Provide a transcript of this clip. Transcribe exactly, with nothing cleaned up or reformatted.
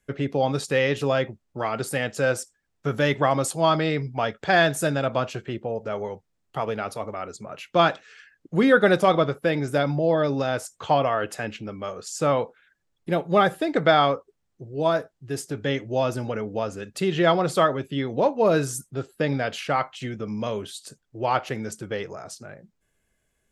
people on the stage like Ron DeSantis, Vivek Ramaswamy, Mike Pence, and then a bunch of people that we'll probably not talk about as much. But we are going to talk about the things that more or less caught our attention the most. So, you know, when I think about what this debate was and what it wasn't, T J, I want to start with you. What was the thing that shocked you the most watching this debate last night?